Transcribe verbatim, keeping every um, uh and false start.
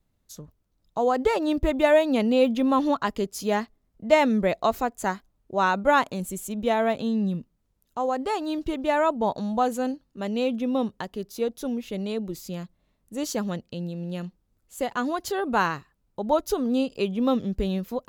so. Ɔwɔ dɛ nyimpa biara nya n'edwuma ho akatua dɛ mbrɛ ɔfata wɔ abra nsisi biara nnyim. Ɔwɔ dɛ nyimpa biara bɔ mbɔdzen ma n'edwuma mu akatua tum hwɛ n'ebusua dze hyɛ hɔn enyimnyam. Sɛ ahokyer ba a, obotum nye edwuma mu mpanyimfo